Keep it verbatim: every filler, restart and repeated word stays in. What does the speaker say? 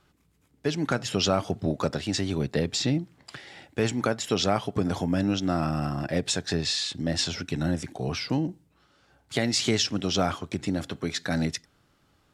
Πες μου κάτι στο Ζάχο που καταρχήν σε έχει γοητέψει. Πες μου κάτι στο Ζάχο που ενδεχομένως να έψαξες μέσα σου και να είναι δικό σου. Ποια είναι η σχέση σου με το Ζάχο και τι είναι αυτό που έχεις κάνει έτσι?